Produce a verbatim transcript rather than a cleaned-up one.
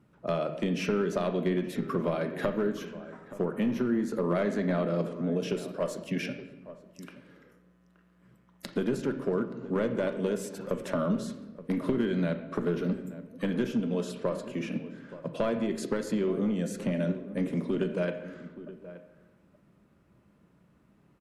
Uh, the insurer is obligated to provide coverage for injuries arising out of malicious prosecution. The district court read that list of terms included in that provision, in addition to malicious prosecution, applied the expressio unius canon, and concluded that